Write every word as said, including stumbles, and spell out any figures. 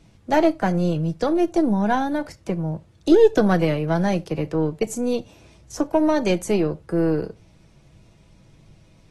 誰かに認めてもらわなくてもいいとまでは言わないけれど、別にそこまで強く